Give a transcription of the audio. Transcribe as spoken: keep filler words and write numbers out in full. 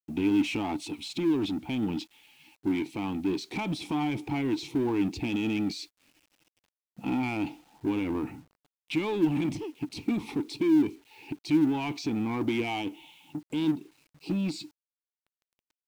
Daily shots of Steelers and Penguins, where you found this. Cubs five, Pirates four in ten innings. Ah, uh, whatever. Joe went two for two with two walks and an R B I. And he's